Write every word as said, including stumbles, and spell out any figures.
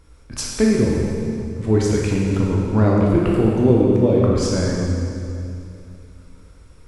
"It's fatal," a voice that came from around a fitful globe of light was saying.